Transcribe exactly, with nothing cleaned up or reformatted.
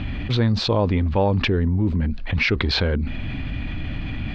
Tarzan saw the involuntary movement and shook his head.